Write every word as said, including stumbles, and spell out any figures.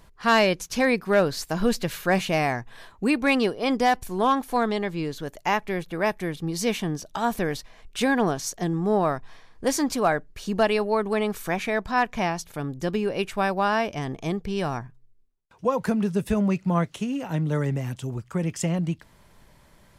Hi, it's Terry Gross, the host of Fresh Air. We bring you in-depth, long-form interviews with actors, directors, musicians, authors, journalists, and more. Listen to our Peabody Award-winning Fresh Air podcast from W H Y Y and N P R. Welcome to the Film Week Marquee. I'm Larry Mantle with critics Andy